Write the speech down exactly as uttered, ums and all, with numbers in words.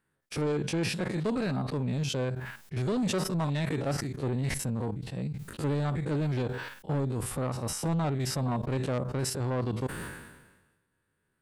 Čo je, čo je ešte také dobré na tom je, že, že veľmi často mám nejaké tasky, ktoré nechcem robiť, hej. Ktoré napríklad viem, že oj, do frasa sonár by som mal preťa, presťahovať do toho